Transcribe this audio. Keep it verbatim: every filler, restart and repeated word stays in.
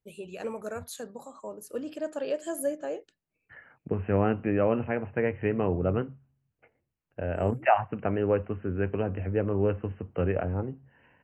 هي انا ما جربتش اطبخها خالص، قولي كده طريقتها ازاي طيب. بصي، هو انت اول حاجه محتاجه كريمه ولبن. آه، او انت امم. على حسب بتعملي وايت صوص ازاي، كل واحد بيحب يعمل وايت صوص بطريقه يعني.